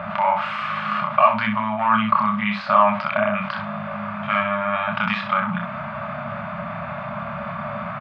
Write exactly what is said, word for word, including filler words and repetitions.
of audible warning could be sound and uh, the display.